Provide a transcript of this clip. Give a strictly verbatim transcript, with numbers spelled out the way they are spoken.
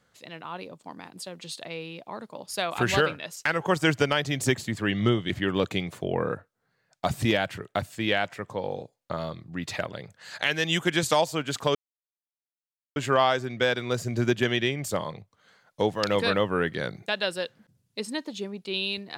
in an audio format instead of just a article. So For I'm sure. loving this. And of course, there's the nineteen sixty-three movie if you're looking for a theatri- a theatrical um, retelling. And then you could just also just close your eyes in bed and listen to the Jimmy Dean song over and over Good. and over again. That does it. Isn't it the Jimmy Dean